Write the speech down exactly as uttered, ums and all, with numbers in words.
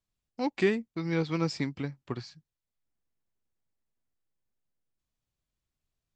Ok, pues mira, suena simple, por eso.